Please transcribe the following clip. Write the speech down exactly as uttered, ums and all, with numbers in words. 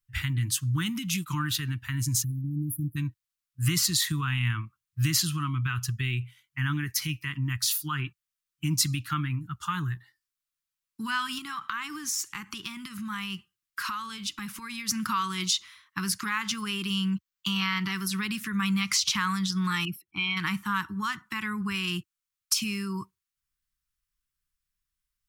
independence. When did you garnish that independence and say, something, this is who I am, this is what I'm about to be, and I'm going to take that next flight into becoming a pilot? Well, you know, I was at the end of my college, my four years in college, I was graduating and I was ready for my next challenge in life. And I thought, what better way to